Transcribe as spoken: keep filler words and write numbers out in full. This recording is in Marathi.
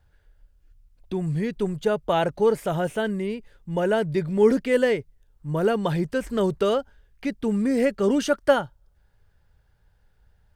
तुम्ही तुमच्या पार्कोर साहसांनी मला दिङ्गमूढ केलंय! मला माहीतच नव्हतं की तुम्ही हे करू शकता.